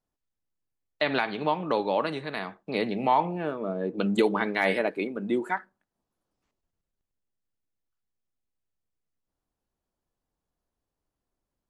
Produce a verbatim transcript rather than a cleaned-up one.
Em làm những món đồ gỗ đó như thế nào, nghĩa những món mà mình dùng hàng ngày hay là kiểu như mình điêu khắc?